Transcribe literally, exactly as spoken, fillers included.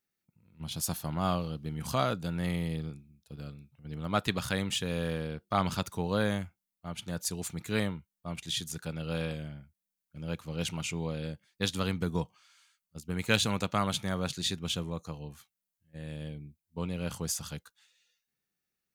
מה שאסף אמר במיוחד, אני, אתה יודע, למדתי בחיים שפעם אחת קורה, פעם שנייה צירוף מקרים, פעם שלישית זה כנראה, כנראה כבר יש משהו, יש דברים בגו. אז במקרה שלנו את הפעם השנייה והשלישית בשבוע הקרוב. בואו נראה איך הוא ישחק.